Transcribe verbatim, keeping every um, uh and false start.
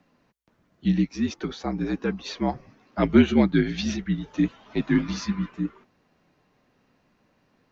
Il existe au sein des établissements un besoin de visibilité et de lisibilité.